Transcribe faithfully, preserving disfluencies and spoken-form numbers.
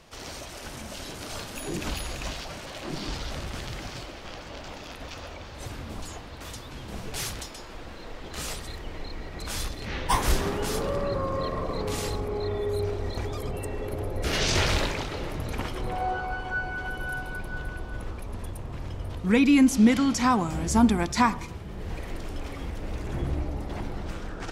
Radiant's middle tower is under attack.